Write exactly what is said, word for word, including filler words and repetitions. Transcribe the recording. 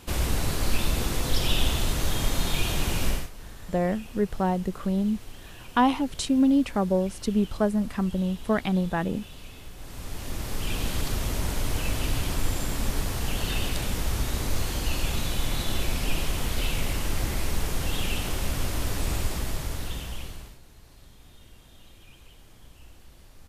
"There," replied the queen, "I have too many troubles to be pleasant company for anybody."